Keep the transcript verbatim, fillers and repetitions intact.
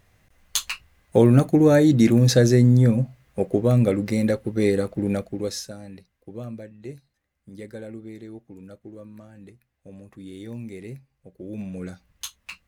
Olunaku lwa Eid lunsaze nnyo okuba nga lugenda kubeera ku lunaku lwa Sunday kuba mbadde njagala lubeerewo ku lunaku lwa Monday omuntu yeeyongere okuwummula.